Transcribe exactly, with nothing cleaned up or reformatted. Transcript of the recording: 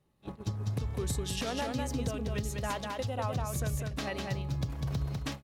do curso de jornalismo da Universidade Federal de Santa Catarina.